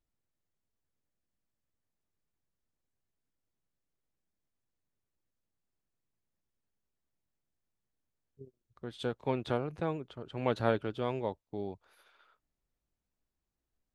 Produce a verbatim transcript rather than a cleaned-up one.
그 진짜 그건 잘 선택한 저- 정말 잘 결정한 것 같고